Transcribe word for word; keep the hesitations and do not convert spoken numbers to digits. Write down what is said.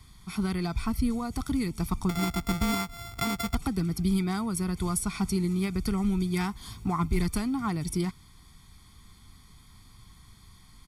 محضر الأبحاث وتقرير التفقديات الطبية التي تقدمت بهما وزارة الصحة للنيابة العمومية، معبرة على ارتياح